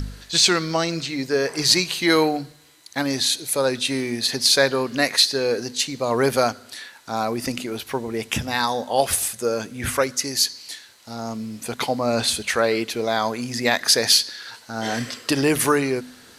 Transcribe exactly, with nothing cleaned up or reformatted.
Just to remind you that Ezekiel and his fellow Jews had settled next to the Chebar River. Uh, we think it was probably a canal off the Euphrates um, for commerce, for trade, to allow easy access uh, and delivery of